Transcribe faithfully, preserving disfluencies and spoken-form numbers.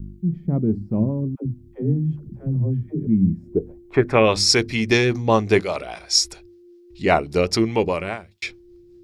این شب سال عشق تنها شعریست که تا سپیده ماندگار است. یلداتون مبارک.